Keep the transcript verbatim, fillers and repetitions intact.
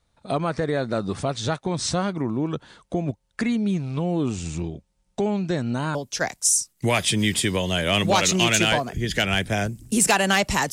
A materialidade do fato já consagra o Lula como criminoso, condenado. Tricks. Watching YouTube all night. On, Watching what, on YouTube an all night. He's got an iPad? He's got an iPad.